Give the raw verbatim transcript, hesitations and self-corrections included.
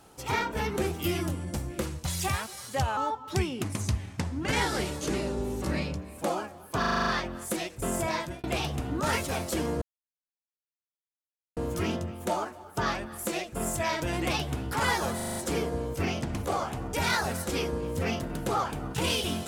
Tapping with you. Tap the please. Millie. Two, three, four, five, six, seven, eight. Marta. Two, three, four, five, six, seven, eight. Carlos. Two, three, four. Dallas. Two, three, four. Katie.